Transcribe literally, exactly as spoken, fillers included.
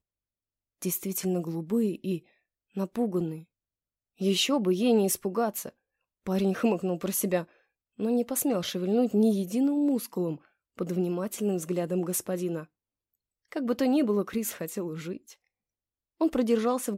Действительно голубые и напуганные. Еще бы ей не испугаться. Парень хмыкнул про себя, но не посмел шевельнуть ни единым мускулом под внимательным взглядом господина. Как бы то ни было, Крис хотел жить. Он продержался в